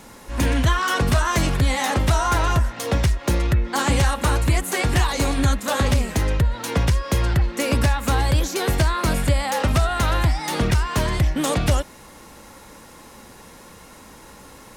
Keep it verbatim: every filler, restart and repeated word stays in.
На двоих нервах, а я в ответ сыграю на двоих. Ты говоришь, я стала стервой, но только...